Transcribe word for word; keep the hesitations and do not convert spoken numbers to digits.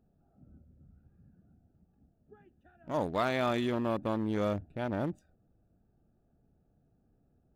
Oh, why are you not on your cannons?